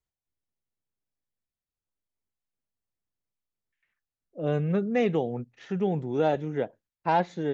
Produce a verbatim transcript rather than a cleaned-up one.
嗯、那那种吃中毒的，就是它是